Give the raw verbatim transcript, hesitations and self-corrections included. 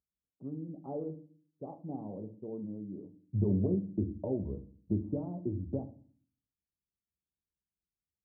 Green Iris. Shop now at a store near you. The wait is over. The Chi is back.